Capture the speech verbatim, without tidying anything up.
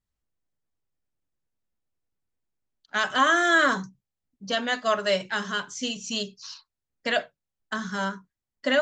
Ah, ah, ya me acordé. Ajá, sí, sí. Creo, ajá. Creo